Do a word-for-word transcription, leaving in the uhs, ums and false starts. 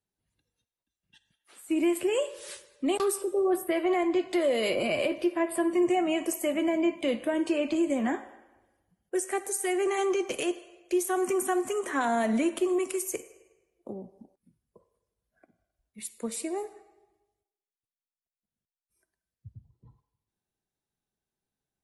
Seriously नहीं, उसको तो वो seven hundred eighty five something थे, मेरे तो सेवन हंड्रेड ट्वेंटी एट ही थे ना, उसका तो seven hundred eighty something something था, लेकिन मैं किससे, इट्स पॉसिबल।